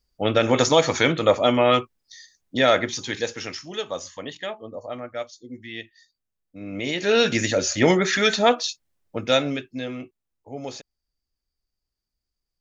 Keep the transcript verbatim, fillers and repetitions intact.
Und dann wurde das neu verfilmt und auf einmal, ja, gibt es natürlich Lesbische und Schwule, was es vorher nicht gab. Und auf einmal gab es irgendwie ein Mädel, die sich als Junge gefühlt hat und dann mit einem homosexuellen